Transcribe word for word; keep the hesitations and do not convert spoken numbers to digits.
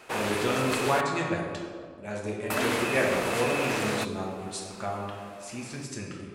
When the journal was quite in event, but as they entered together, all illusions on Albert's account ceased instantly.